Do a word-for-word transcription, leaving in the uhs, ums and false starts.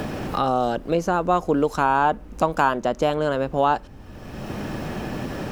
เอ่อไม่ทราบว่าคุณลูกค้าต้องการจะแจ้งเรื่องอะไรไหมเพราะว่า